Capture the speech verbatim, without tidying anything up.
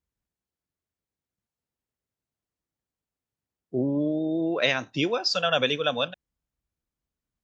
Uh, ¿es antigua? ¿Suena a una película moderna?